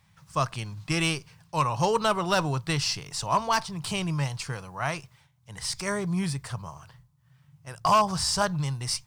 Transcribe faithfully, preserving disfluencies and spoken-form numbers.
fucking did it on a whole nother level with this shit. So I'm watching the Candyman trailer, right? And the scary music come on. And all of a sudden in this